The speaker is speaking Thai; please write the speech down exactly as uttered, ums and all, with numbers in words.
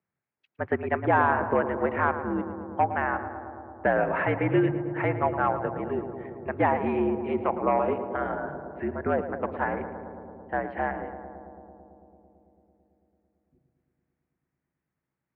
มันจะมีน้ำยาตัวหนึ่งไว้ทาพื้นห้องน้ำแต่ให้ไม่ลื่นให้เงาเงาแต่ไม่ลื่นน้ำยาเอเอสองร้อยอ่าซื้อมาด้วยมันต้องใช้ใช่ใช่